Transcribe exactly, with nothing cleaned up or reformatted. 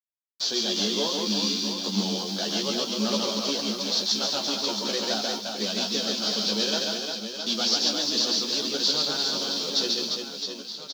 Soy gallego y como gallego no, no lo conocía. Es una zona muy concreta de Galicia, de Pontevedra, y básicamente son cien personas, ochenta